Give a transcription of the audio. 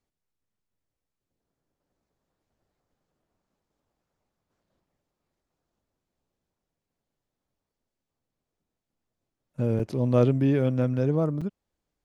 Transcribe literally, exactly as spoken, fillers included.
Evet, onların bir önlemleri var mıdır?